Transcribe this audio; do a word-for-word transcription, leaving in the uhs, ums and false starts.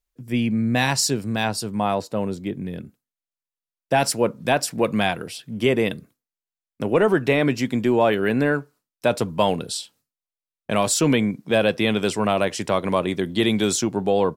the massive, massive milestone is getting in. That's what that's what matters. Get in. Now, whatever damage you can do while you're in there, that's a bonus. And assuming that at the end of this, we're not actually talking about either getting to the Super Bowl or